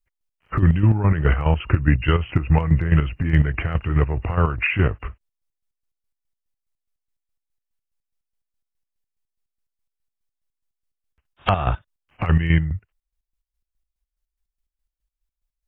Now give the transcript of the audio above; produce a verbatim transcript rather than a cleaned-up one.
who knew running a house could be just as mundane as being the captain of a pirate ship. Ah. Uh. I mean,